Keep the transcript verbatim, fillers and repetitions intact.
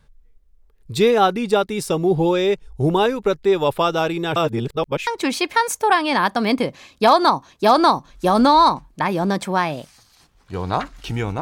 제 아디자તિ સમૂહોએ હુમાયુ પ્રત્યે વફાદારીના દિલખશ 출시 편스토랑에 나왔던 멘트. 연어, 연어, 연어. 나 연어 좋아해. 연아? 김연아?